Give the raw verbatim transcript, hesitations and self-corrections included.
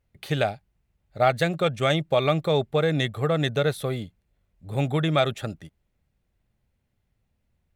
ଦେଖିଲା, ରାଜାଙ୍କ ଜ୍ୱାଇଁ ପଲଙ୍କ ଉପରେ ନିଘୋଡ଼ ନିଦରେ ଶୋଇ, ଘୁଙ୍ଗୁଡ଼ି ମାରୁଛନ୍ତି ।